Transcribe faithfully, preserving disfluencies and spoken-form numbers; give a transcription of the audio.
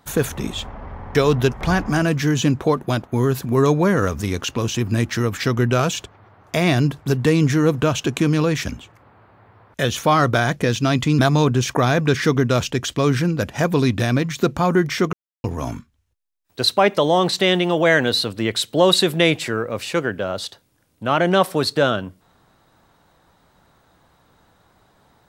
fifties showed that plant managers in Port Wentworth were aware of the explosive nature of sugar dust and the danger of dust accumulations. As far back as nineteen memo described a sugar dust explosion that heavily damaged the powdered sugar room. Despite the long-standing awareness of the explosive nature of sugar dust, not enough was done.